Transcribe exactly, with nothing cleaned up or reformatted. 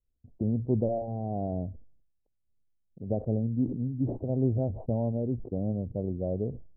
tempo da, daquela indi- industrialização americana, tá ligado?